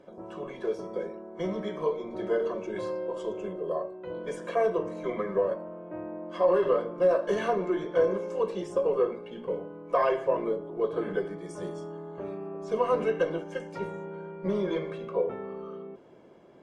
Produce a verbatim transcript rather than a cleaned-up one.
Two liters a day. Many people in developed countries also drink a lot. It's kind of human right. However, there are eight hundred forty thousand people die from the water-related disease. seven hundred fifty million people